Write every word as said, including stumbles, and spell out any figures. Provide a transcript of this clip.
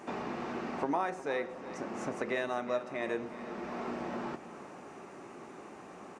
For my sake, since again I'm left-handed,